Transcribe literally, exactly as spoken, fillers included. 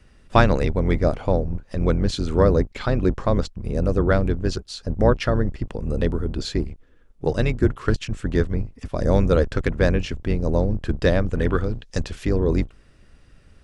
Finally, when we got home, and when Missus Roylake kindly promised me another round of visits and more charming people in the neighborhood to see, will any good Christian forgive me if I own that I took advantage of being alone to damn the neighborhood and to feel relieved?